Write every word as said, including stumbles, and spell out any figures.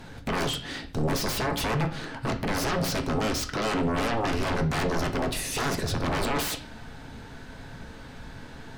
preso. Então, nesse sentido, a prisão de Satanás, claro, não é uma realidade exatamente física, Satanás é um